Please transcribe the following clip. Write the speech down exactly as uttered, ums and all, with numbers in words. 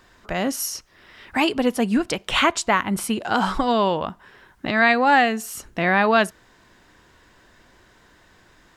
purpose, right? But it's like you have to catch that and see, oh, there I was. There I was.